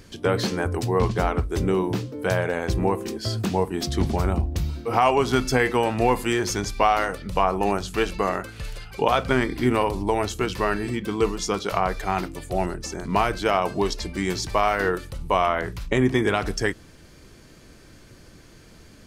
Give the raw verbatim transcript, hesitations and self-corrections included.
Introduction at the world god of the new badass Morpheus, Morpheus two point oh. How was your take on Morpheus inspired by Laurence Fishburne? Well, I think, you know, Laurence Fishburne, he delivered such an iconic performance, and my job was to be inspired by anything that I could take